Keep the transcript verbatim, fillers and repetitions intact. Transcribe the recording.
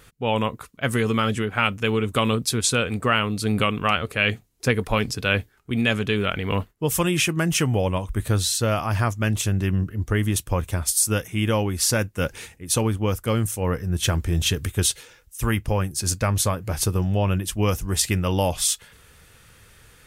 Warnock, every other manager we've had, they would have gone up to a certain grounds and gone, right, okay, take a point today. We never do that anymore. Well, funny you should mention Warnock, because uh, I have mentioned in, in previous podcasts that he'd always said that it's always worth going for it in the Championship, because three points is a damn sight better than one, and it's worth risking the loss.